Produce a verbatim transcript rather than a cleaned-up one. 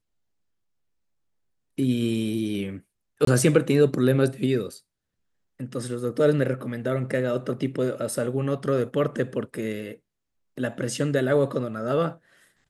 y, o sea, siempre he tenido problemas de oídos. Entonces los doctores me recomendaron que haga otro tipo de, o sea, algún otro deporte porque la presión del agua cuando nadaba